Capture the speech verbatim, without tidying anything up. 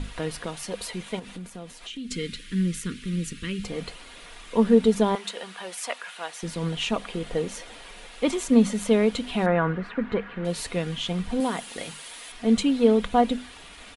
those gossips who think themselves cheated unless something is abated, or who design to impose sacrifices on the shopkeepers, it is necessary to carry on this ridiculous skirmishing politely, and to yield by de